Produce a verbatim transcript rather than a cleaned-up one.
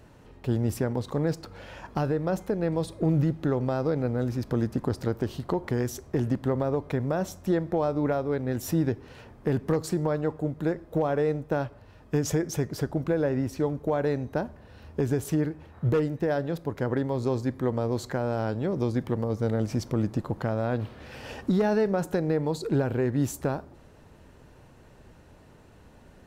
que iniciamos con esto. Además tenemos un diplomado en análisis político estratégico, que es el diplomado que más tiempo ha durado en el CIDE. El próximo año cumple cuarenta, eh, se, se, se cumple la edición cuarenta, es decir, veinte años, porque abrimos dos diplomados cada año, dos diplomados de análisis político cada año. Y además tenemos la revista